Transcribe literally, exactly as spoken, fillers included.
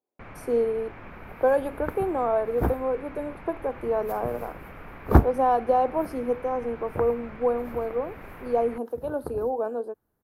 Sí, pero yo creo que no, a ver, yo tengo, yo tengo expectativas, la verdad. O sea, ya de por sí G T A cinco fue un buen juego y hay gente que lo sigue jugando, o sea,